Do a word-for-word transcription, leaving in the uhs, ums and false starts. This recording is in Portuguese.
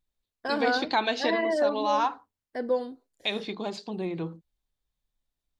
Em vez de Aham. ficar mexendo no É, eu vou. celular, É bom. eu fico respondendo.